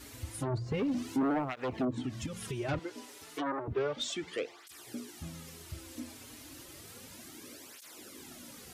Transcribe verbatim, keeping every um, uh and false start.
foncé, noir avec une structure friable et une odeur sucrée.